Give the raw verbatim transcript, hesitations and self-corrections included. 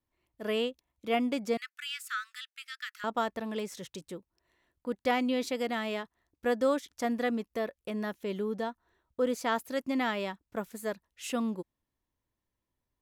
Ray രണ്ട് ജനപ്രിയ സാങ്കൽപ്പിക കഥാപാത്രങ്ങളെ സൃഷ്ടിച്ചു, കുറ്റാന്വേഷകനായ പ്രദോഷ് ചന്ദ്ര മിത്തർ എന്ന ഫെലൂദ, ഒരു ശാസ്ത്രജ്ഞനായ പ്രൊഫസർ ഷൊങ്കു.